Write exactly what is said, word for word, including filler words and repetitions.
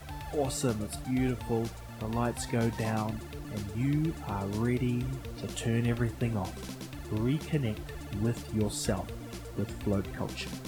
awesome, it's beautiful, the lights go down, and you are ready to turn everything off. Reconnect with yourself with Float Culture.